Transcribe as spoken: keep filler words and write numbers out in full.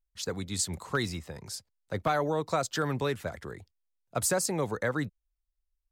that we do some crazy things, like buy a world-class German blade factory. Obsessing over every